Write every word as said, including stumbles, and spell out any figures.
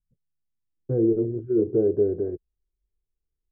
对，尤其是对对对